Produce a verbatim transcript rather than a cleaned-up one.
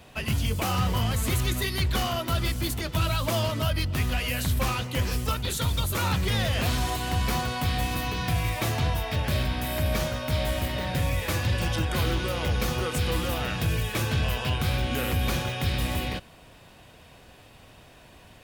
Їбало, сіськи силіконові, піськи поролонові, тикаєш факи, то пішов до сраки.